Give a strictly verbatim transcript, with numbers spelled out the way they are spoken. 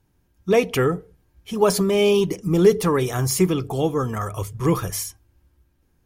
Later, he was made military and civil governor of Bruges.